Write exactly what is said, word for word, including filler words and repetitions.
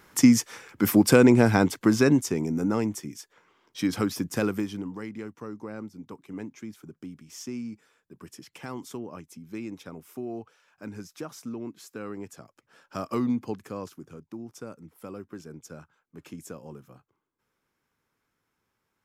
before turning her hand to presenting in the nineties. She has hosted television and radio programmes and documentaries for the B B C, the British Council, I T V and Channel four, and has just launched Stirring It Up, her own podcast with her daughter and fellow presenter, Makita Oliver.